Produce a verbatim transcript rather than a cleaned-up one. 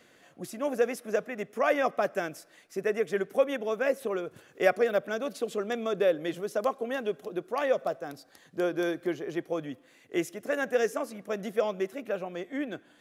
Ou sinon, vous avez ce que vous appelez des prior patents, c'est-à-dire que j'ai le premier brevet sur le... Et après, il y en a plein d'autres qui sont sur le même modèle. Mais je veux savoir combien de, de prior patents de, de, que j'ai produit. Et ce qui est très intéressant, c'est qu'ils prennent différentes métriques. Là, j'en mets une.